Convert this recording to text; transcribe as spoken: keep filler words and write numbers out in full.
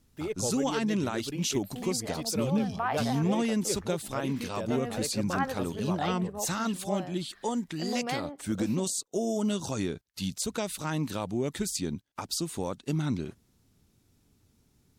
So einen leichten Schokokuss gab's noch nie. Die neuen zuckerfreien Gravurküsschen sind kalorienarm, zahnfreundlich und lecker. Für Genuss ohne Reue. Die zuckerfreien Gravurküsschen. Ab sofort im Handel.